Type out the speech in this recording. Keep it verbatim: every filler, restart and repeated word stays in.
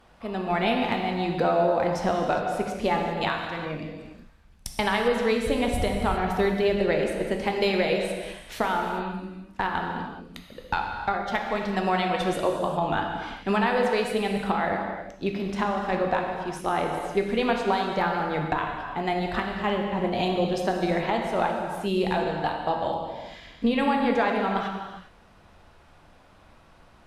in the morning, and then you go until about six p m in the afternoon. And I was racing a stint on our third day of the race. It's a ten day race from um, our checkpoint in the morning, which was Oklahoma. And when I was racing in the car, you can tell if I go back a few slides, you're pretty much lying down on your back, and then you kind of had to have an angle just under your head so I can see out of that bubble. And you know when you're driving on the